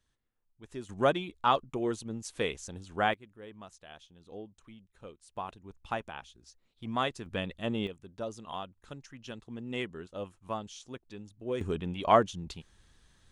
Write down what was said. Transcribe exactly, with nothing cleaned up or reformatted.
With his ruddy outdoorsman's face and his ragged gray mustache and his old tweed coat spotted with pipe ashes, he might have been any of the dozen-odd country gentleman neighbors of von Schlichten's boyhood in the Argentine.